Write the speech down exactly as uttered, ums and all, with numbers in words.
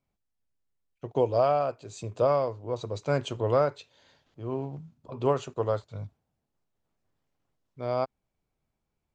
Chocolate, assim, tal. Gosta bastante de chocolate. Eu adoro chocolate também.